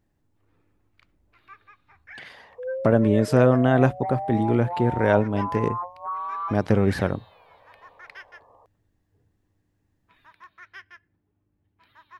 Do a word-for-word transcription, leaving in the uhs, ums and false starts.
Para mí esa es una de las pocas películas que realmente me aterrorizaron.